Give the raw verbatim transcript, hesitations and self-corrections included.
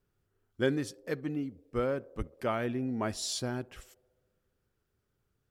Then this ebony bird beguiling my sad